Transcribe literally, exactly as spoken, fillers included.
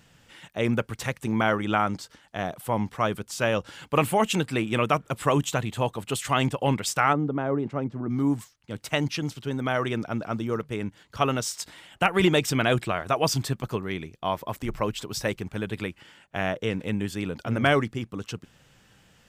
aimed at protecting Maori land uh, from private sale. But unfortunately, you know, that approach that he took of just trying to understand the Maori and trying to remove, you know, tensions between the Maori and, and, and the European colonists, that really makes him an outlier. That wasn't typical, really, of, of the approach that was taken politically uh, in, in New Zealand. And the Maori people, it should be